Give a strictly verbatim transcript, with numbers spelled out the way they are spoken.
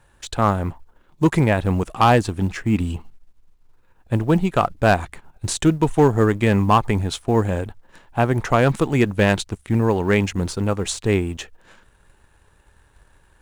time, looking at him with eyes of entreaty. And when he got back, and stood before her again mopping his forehead, having triumphantly advanced the funeral arrangements another stage,